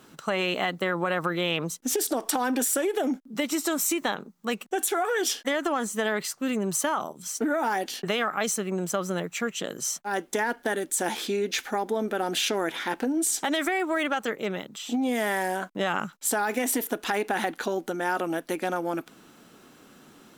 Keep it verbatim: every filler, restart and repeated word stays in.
play at their whatever games. It's just not time to see them. They just don't see them. Like, that's right. They're the ones that are excluding themselves. Right. They are isolating themselves in their churches. I doubt that it's a huge problem, but I'm sure it happens. And they're very worried about their image. Yeah. Yeah. So I guess if the paper had called them out on it, they're going to want to